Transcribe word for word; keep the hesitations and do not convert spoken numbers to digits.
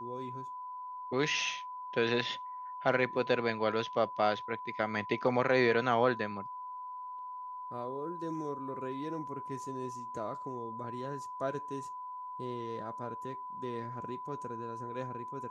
tuvo hijos. Ush, entonces Harry Potter vengó a los papás prácticamente. ¿Y cómo revivieron a Voldemort? A Voldemort lo revivieron porque se necesitaba como varias partes, eh, aparte de Harry Potter, de la sangre de Harry Potter.